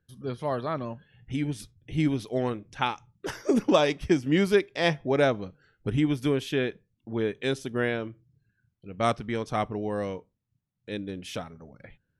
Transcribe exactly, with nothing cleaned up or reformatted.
as far as I know. He was he was on top. Like his music, eh, whatever. But he was doing shit with Instagram and about to be on top of the world, and then shot it away.